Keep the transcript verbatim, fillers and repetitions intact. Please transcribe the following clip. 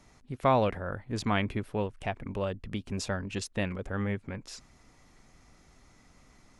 He followed her, his mind too full of Captain Blood to be concerned just then with her movements.